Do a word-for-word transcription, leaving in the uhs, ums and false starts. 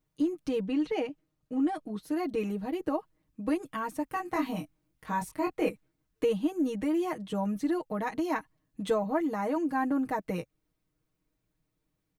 ᱤᱧ ᱴᱮᱵᱤᱞ ᱨᱮ ᱩᱱᱟᱹᱜ ᱩᱥᱟᱹᱨᱟ ᱰᱮᱞᱤᱵᱷᱟᱨᱤ ᱫᱚ ᱵᱟᱹᱧ ᱟᱸᱥ ᱟᱠᱟᱱ ᱛᱟᱦᱮᱸ, ᱠᱷᱟᱥᱠᱟᱨᱛᱮ ᱛᱮᱦᱮᱧ ᱧᱤᱫᱟᱹ ᱨᱮᱭᱟᱜ ᱡᱚᱢᱡᱤᱨᱟᱹᱣ ᱚᱲᱟᱜ ᱨᱮᱭᱟᱜ ᱡᱚᱦᱚᱲ ᱞᱟᱭᱚᱝ ᱜᱟᱱᱚᱱ ᱠᱟᱛᱮ ᱾